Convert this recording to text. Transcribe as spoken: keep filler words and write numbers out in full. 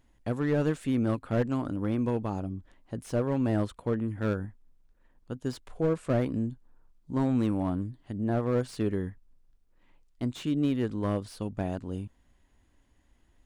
Every other female cardinal in Rainbow Bottom had several males courting her, but this poor, frightened, lonely one had never a suitor, and she needed love so badly.